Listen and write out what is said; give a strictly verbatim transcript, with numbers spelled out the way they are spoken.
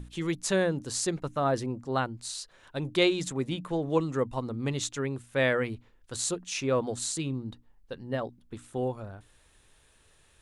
He returned the sympathizing glance, and gazed with equal wonder upon the ministering fairy, for such she almost seemed, that knelt before her.